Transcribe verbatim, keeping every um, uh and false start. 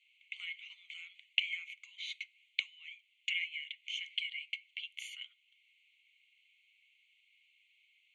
Blaen Hondan, Gaeaf Gwsg, Doi, Dreyer, Llangurig, Pizza.